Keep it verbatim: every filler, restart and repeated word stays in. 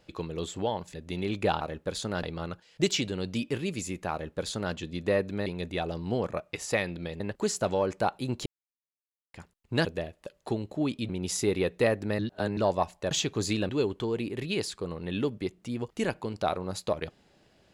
come lo Swanf di Neil Gaiman, il personaggio di Rayman, decidono di rivisitare il personaggio di Deadman di Alan Moore e Sandman, questa volta in chiave Death, con cui in miniserie Deadman and Love After esce. Così i due autori riescono nell'obiettivo di raccontare una storia